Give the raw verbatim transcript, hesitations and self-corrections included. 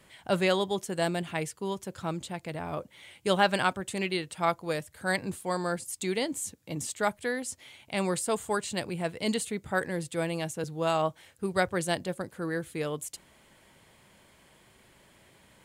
available to them in high school to come check it out. You'll have an opportunity to talk with current and former students, instructors, and we're so fortunate we have industry partners joining us as well who represent different career fields.